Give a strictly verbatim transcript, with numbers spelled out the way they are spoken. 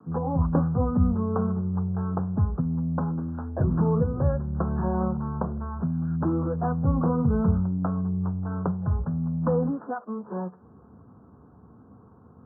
Hoch gefunden, empfohlenes Herz, spüre erst im Grunde, Baby Klappentext.